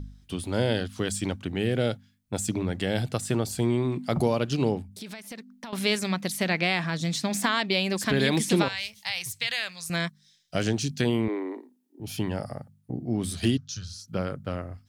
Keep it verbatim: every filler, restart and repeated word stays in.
né? Foi assim na Primeira, na Segunda Guerra, tá sendo assim agora de novo. Que vai ser talvez uma Terceira Guerra, a gente não sabe ainda o esperemos caminho que isso que vai… É, esperamos, né? A gente tem, enfim, a, os hits da, da,